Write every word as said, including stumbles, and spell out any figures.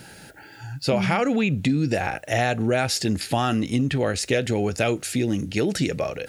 So mm-hmm. how do we do that? Add rest and fun into our schedule without feeling guilty about it?